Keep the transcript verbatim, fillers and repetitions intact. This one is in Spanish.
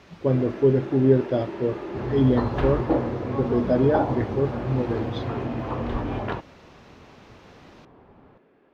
cuando fue descubierta por Eileen Ford, propietaria de Ford Models.